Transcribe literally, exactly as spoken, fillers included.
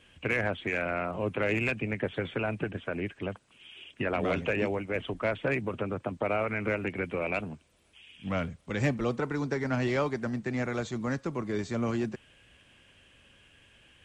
tres hacia otra isla, tiene que hacérsela antes de salir, claro. Y a la vale. vuelta ya vuelve a su casa y por tanto están parados en el Real Decreto de Alarma. Vale. Por ejemplo, otra pregunta que nos ha llegado que también tenía relación con esto, porque decían los oyentes